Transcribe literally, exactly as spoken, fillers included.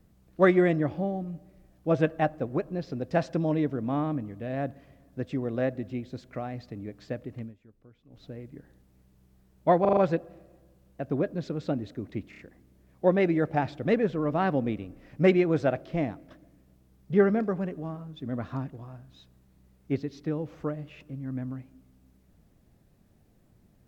Were you in your home? Was it at the witness and the testimony of your mom and your dad that you were led to Jesus Christ and you accepted Him as your personal Savior? Or was it at the witness of a Sunday school teacher? Or maybe your pastor? Maybe it was a revival meeting. Maybe it was at a camp. Do you remember when it was? Do you remember how it was? Is it still fresh in your memory?